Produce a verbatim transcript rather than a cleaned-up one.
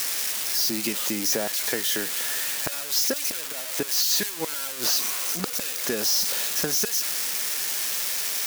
so you get the exact picture. And I was thinking about this too when I was looking at this, since this